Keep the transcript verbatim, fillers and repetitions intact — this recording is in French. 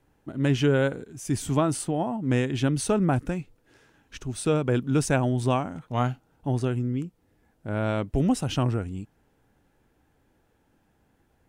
Mais je c'est souvent le soir, mais j'aime ça le matin. Je trouve ça... Ben, là, c'est à onze heures. Ouais. onze heures trente. Euh, pour moi, ça ne change rien.